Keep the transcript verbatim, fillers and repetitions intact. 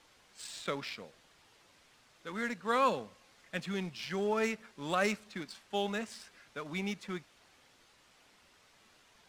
social. That we are to grow and to enjoy life to its fullness, that we need to